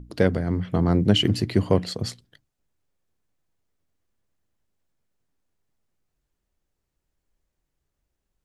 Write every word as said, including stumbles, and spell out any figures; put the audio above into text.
كتابة يا عم، احنا ما عندناش ام سي كيو خالص اصلا.